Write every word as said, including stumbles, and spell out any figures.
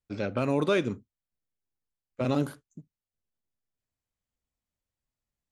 Ben oradaydım. Ben Ank